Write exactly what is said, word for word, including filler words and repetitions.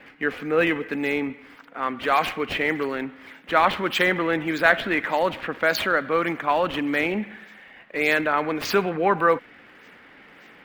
you're familiar with the name um, Joshua Chamberlain. Joshua Chamberlain, he was actually a college professor at Bowdoin College in Maine. And uh, when the Civil War broke